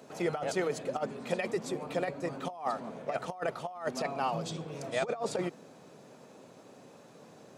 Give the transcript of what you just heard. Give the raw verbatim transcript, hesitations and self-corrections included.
to you about yep. too is uh, connected to connected car, like yep. car to car technology. Yep. What else are you?